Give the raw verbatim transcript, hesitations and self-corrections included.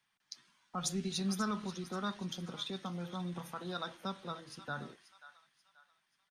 Els dirigents de l'opositora concentració també es van referir a l'acte plebiscitari.